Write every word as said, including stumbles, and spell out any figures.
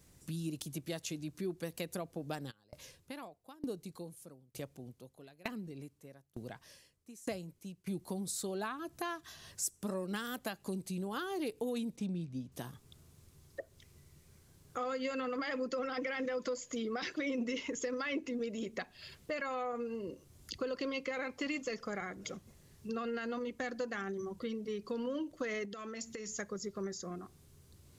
chi ti piace di più perché è troppo banale, però quando ti confronti appunto con la grande letteratura ti senti più consolata, spronata a continuare o intimidita? Oh, io non ho mai avuto una grande autostima, quindi semmai intimidita, però mh, quello che mi caratterizza è il coraggio, non, non mi perdo d'animo, quindi comunque do a me stessa così come sono.